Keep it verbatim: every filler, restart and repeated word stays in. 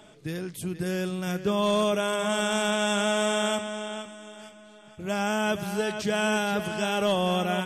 دل تو دل ندارم، رفت ز کف قرارم،